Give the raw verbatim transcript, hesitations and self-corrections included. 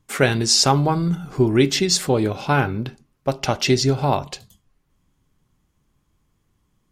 Friend is someone who reaches for your hand but touches your heart.